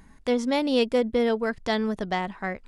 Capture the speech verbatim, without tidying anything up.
There's many a good bit of work done with a bad heart.